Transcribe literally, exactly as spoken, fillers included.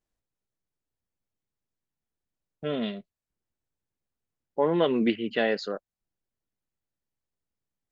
Hmm. Onunla mı bir hikayesi var?